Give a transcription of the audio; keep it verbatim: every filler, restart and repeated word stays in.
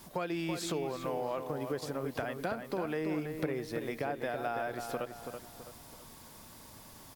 Quali sono alcune di queste novità? Intanto le imprese legate alla ristorazione